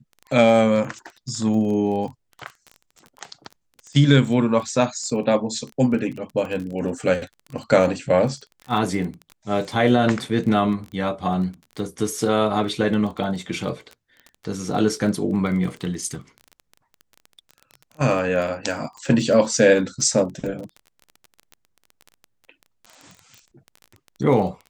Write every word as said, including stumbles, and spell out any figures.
äh, so Ziele, wo du noch sagst, so da musst du unbedingt noch mal hin, wo du vielleicht noch gar nicht warst? Asien. Äh, Thailand, Vietnam, Japan. Das, das äh, habe ich leider noch gar nicht geschafft. Das ist alles ganz oben bei mir auf der Liste. Ah ja, ja, finde ich auch sehr interessant, ja. Jo,